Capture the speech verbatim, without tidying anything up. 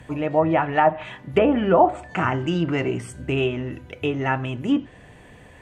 Hoy le voy a hablar de los calibres, de la medida